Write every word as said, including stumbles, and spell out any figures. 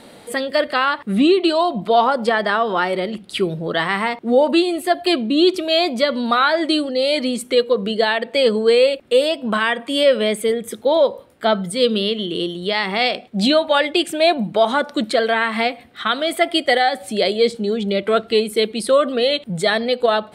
शंकर का वीडियो बहुत ज्यादा वायरल क्यों हो रहा है, वो भी इन सब के बीच में जब मालदीव ने रिश्ते को बिगाड़ते हुए एक भारतीय वेसल्स को कब्जे में ले लिया है। जियोपॉलिटिक्स में बहुत कुछ चल रहा है। हमेशा की तरह सी आई एस न्यूज नेटवर्क के इस एपिसोड में जानने को आप